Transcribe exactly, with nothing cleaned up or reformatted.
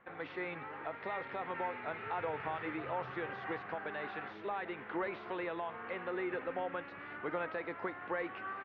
Machine of Klaus Klaffenbach and Adolf Hartny, the Austrian-Swiss combination, sliding gracefully along in the lead at the moment. We're going to take a quick break.